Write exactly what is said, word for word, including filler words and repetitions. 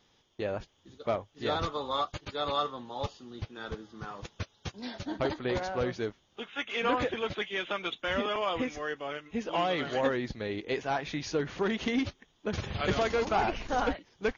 Yeah, that's he's got, well. He's yeah. got a lot. He's got a lot of emulsion leaking out of his mouth. Hopefully explosive. Looks like it honestly looks like he has something to spare though. I wouldn't worry about him. His eye worries me. It's actually so freaky. Look, I if I go oh back, look,